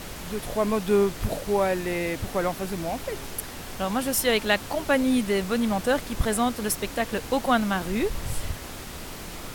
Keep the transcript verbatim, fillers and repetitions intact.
deux, trois mots de pourquoi elle est, pourquoi elle est en face de moi en fait. Alors moi je suis avec la compagnie des bonimenteurs qui présente le spectacle Au coin de ma rue.